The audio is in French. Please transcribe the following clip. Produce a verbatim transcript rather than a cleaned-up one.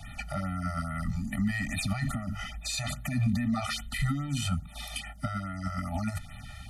Euh, mais c'est vrai que certaines démarches pieuses euh, relèvent